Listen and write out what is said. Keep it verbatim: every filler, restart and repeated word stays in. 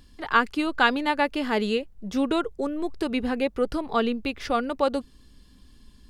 Akio কামিনাগাকে হারিয়ে জুডোর উন্মুক্ত বিভাগে প্রথম অলিম্পিক স্বর্ণপদক